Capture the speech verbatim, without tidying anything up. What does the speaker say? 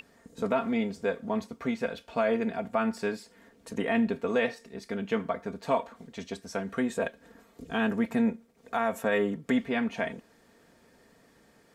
So that means that once the preset is played and it advances to the end of the list, it's going to jump back to the top, which is just the same preset. And we can have a B P M change.